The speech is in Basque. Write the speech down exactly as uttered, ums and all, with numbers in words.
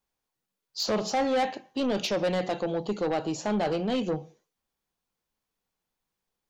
Sortzaileak Pinotxo benetako mutiko bat izan dadin nahi du.